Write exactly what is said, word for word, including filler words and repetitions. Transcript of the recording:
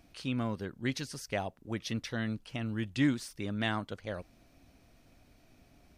chemo that reaches the scalp, which in turn can reduce the amount of hair.